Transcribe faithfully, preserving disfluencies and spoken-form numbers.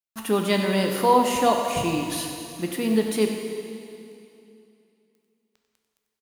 It will generate four shock sheets between the tip